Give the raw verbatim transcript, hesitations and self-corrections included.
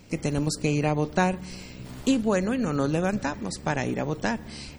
que tenemos que ir a votar. Y bueno, y no nos levantamos para ir a votar.